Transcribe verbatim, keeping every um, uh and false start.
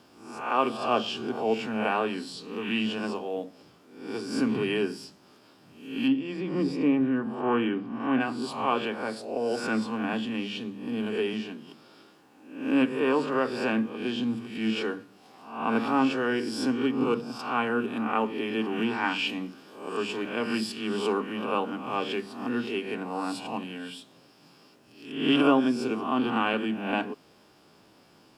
out of touch with the culture and values of the region as a whole. It simply is. It's easy for me to stand here before you and point out this project lacks all sense of imagination and innovation, and it fails to represent a vision for the future. On the contrary, it simply put a tired and outdated rehashing of virtually every ski resort redevelopment project undertaken in the last twenty years. Redevelopments that have undeniably met